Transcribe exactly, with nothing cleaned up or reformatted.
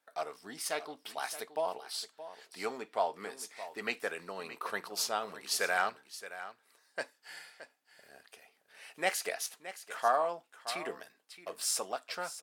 out of recycled plastic bottles. The only problem is they make that annoying crinkle sound when you sit down. Okay. Next guest, Carl Tiedemann of Selectra